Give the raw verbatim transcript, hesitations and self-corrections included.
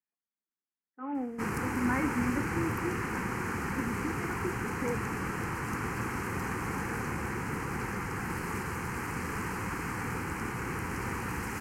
Então, coisa mais linda que eu